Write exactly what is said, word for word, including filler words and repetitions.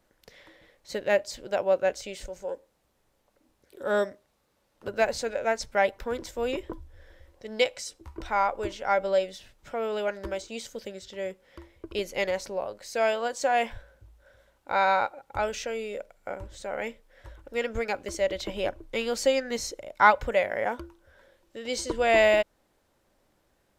So that's that what that's useful for. Um, but that so that that's breakpoints for you. The next part, which I believe is probably one of the most useful things to do, is N S log. So let's say, uh, I'll show you. Uh, sorry, I'm going to bring up this editor here, and you'll see in this output area that this is where